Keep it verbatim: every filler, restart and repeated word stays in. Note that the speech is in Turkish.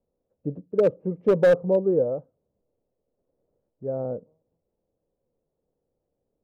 Gidip biraz Türkçe bakmalı ya. Ya